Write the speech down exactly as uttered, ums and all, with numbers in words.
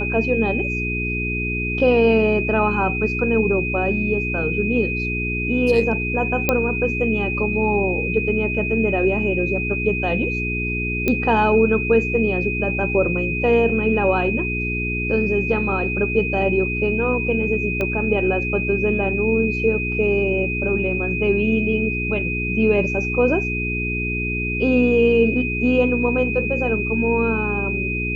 vacacionales que trabajaba pues con Europa y Estados Unidos. Y Sí. esa plataforma pues tenía como, yo tenía que atender a viajeros y a propietarios y cada uno pues tenía su plataforma interna y la vaina. Entonces llamaba el propietario que no, que necesito cambiar las fotos del anuncio, que problemas de billing, bueno, diversas cosas. Y, y en un momento empezaron como a